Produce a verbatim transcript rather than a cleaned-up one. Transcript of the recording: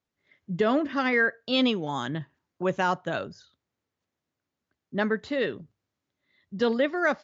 Don't hire anyone without those. Number two, deliver a